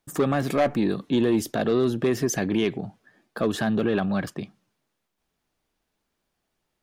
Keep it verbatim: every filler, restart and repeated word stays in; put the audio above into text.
fue más rápido y le disparó dos veces a Griego, causándole la muerte.